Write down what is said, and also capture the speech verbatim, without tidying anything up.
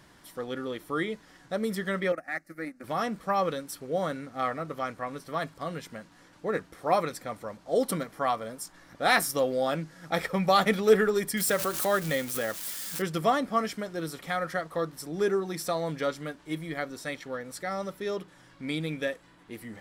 for literally free. That means you're going to be able to activate Divine Providence one, or not Divine Providence, Divine Punishment. Where did Providence come from? Ultimate Providence. That's the one. I combined literally two separate card names there. There's Divine Punishment, that is a counter trap card that's literally Solemn Judgment if you have the Sanctuary in the Sky on the field, meaning that if you